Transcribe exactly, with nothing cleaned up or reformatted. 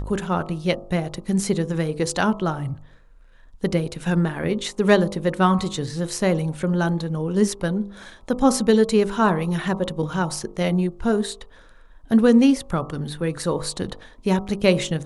could hardly yet bear to consider the vaguest outline. The date of her marriage, the relative advantages of sailing from London or Lisbon, the possibility of hiring a habitable house at their new post, and when these problems were exhausted, the application of